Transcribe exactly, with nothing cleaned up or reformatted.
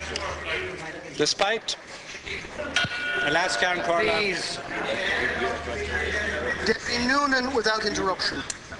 Despite Alaska and Corla. Please. Deputy Noonan, without interruption.